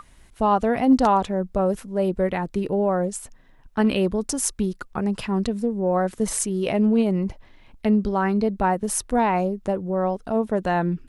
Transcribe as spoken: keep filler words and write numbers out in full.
Father and daughter both labored at the oars, unable to speak on account of the roar of the sea and wind, and blinded by the spray that whirled over them.